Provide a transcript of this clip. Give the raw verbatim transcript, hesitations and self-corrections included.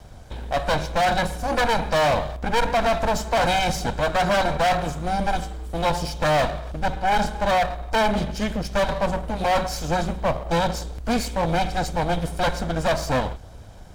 A testagem é fundamental. Primeiro, para dar transparência, para dar realidade dos números do nosso Estado. E depois, para permitir que o Estado possa tomar decisões importantes, principalmente nesse momento de flexibilização.